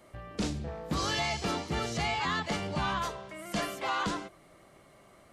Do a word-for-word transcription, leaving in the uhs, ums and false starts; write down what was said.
Voulez-vous coucher avec moi ce soir?